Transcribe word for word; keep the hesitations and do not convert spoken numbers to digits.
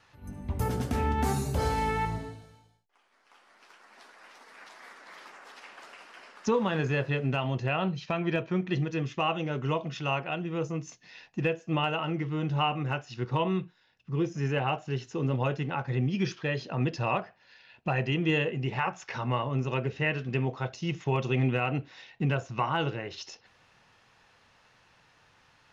So, meine sehr verehrten Damen und Herren, ich fange wieder pünktlich mit dem Schwabinger Glockenschlag an, wie wir es uns die letzten Male angewöhnt haben. Herzlich willkommen. Ich begrüße Sie sehr herzlich zu unserem heutigen Akademiegespräch am Mittag, bei dem wir in die Herzkammer unserer gefährdeten Demokratie vordringen werden, in das Wahlrecht.